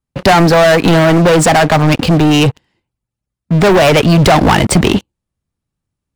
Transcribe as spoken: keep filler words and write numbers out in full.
victims or, you know, in ways that our government can be the way that you don't want it to be.